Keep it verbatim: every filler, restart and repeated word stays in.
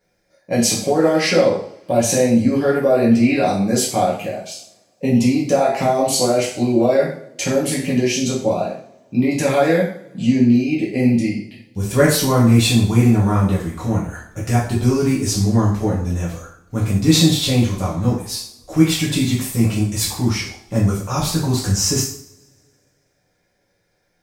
And support our show by saying you heard about Indeed on this podcast. Indeed.com slash Blue Wire. Terms and conditions apply. Need to hire? You need Indeed. With threats to our nation waiting around every corner, adaptability is more important than ever. When conditions change without notice, quick strategic thinking is crucial. And with obstacles consistent